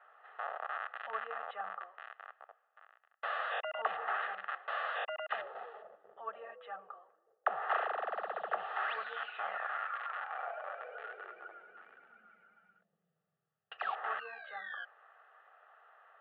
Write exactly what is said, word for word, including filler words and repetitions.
Audio Jungle. Audio Jungle. Audio Jungle. Audio Jungle.